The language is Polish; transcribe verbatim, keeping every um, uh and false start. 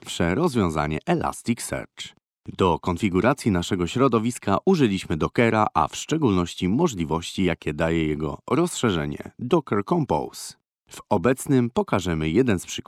Pierwsze rozwiązanie Elasticsearch. Do konfiguracji naszego środowiska użyliśmy Dockera, a w szczególności możliwości, jakie daje jego rozszerzenie Docker Compose. W obecnym pokażemy jeden z przykładów.